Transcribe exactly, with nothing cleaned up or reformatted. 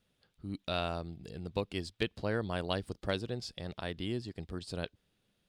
who um, and the book is BitPlayer: My Life with Presidents and Ideas. You can purchase it at